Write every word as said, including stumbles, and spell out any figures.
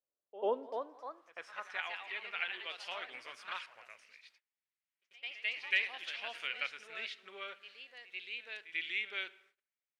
Und, und, und es hat ja auch irgendeine Überzeugung, sonst macht man das nicht. Ich, denk, ich hoffe, dass es nicht nur die Liebe, die Liebe